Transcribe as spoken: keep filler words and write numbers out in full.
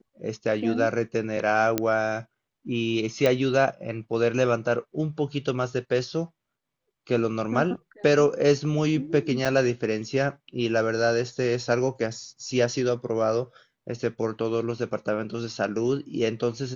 este ayuda a Sí. retener agua y sí ayuda en poder levantar un poquito más de peso que lo normal, Ok. pero es muy Mm, pequeña la diferencia y la verdad este es algo que has- sí ha sido aprobado este por todos los departamentos de salud y entonces